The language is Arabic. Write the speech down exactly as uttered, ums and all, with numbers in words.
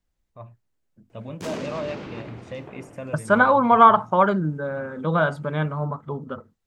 صح. طب وانت ايه رأيك، انت شايف ايه السبب بس ان انا اول مره اعرف الواحد. حوار اللغه الاسبانيه ان هو مطلوب ده.